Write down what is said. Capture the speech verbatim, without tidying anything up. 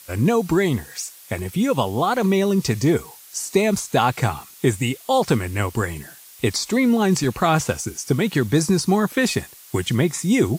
The no-brainers. And if you have a lot of mailing to do, Stamps dot com is the ultimate no-brainer. It streamlines your processes to make your business more efficient, which makes you